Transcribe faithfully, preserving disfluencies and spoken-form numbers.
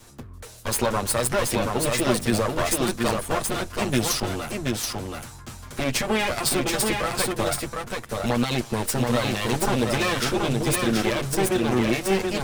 По словам создателя, получилось безопасно, безопасно и бесшумно. И бесшумно. Ключевые особенности протектора. Монолитная центральная ребро наделяет широкой быстрыми реакциями на руление и